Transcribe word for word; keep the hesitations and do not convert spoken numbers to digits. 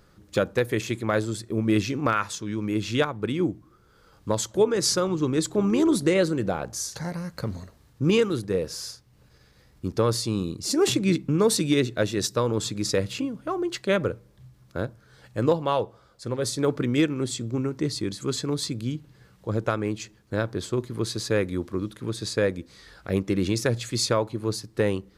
já até fechei aqui mais os, o mês de março e o mês de abril, nós começamos o mês com menos dez unidades. Caraca, mano. Menos dez. Então, assim, se não seguir, não seguir a gestão, não seguir certinho, realmente quebra. Né? É normal. Você não vai ser nem o primeiro, nem o segundo, nem o terceiro. Se você não seguir corretamente, né, a pessoa que você segue, o produto que você segue, a inteligência artificial que você tem,